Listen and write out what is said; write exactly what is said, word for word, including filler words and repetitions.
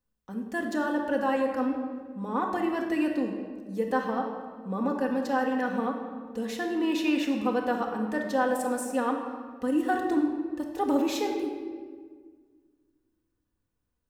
अन्तर्जालप्रदायकं मा परिवर्तयतु, यतः मम कर्मचारिणः दश निमेषेषु भवतः अन्तर्जालसमस्यां परिहर्तुं तत्र भविष्यन्ति।